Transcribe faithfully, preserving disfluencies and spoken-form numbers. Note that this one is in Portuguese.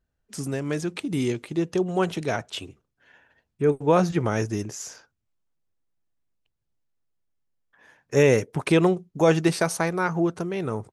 né? Mas eu queria, eu queria ter um monte de gatinho. Eu gosto demais deles. É, porque eu não gosto de deixar sair na rua também, não.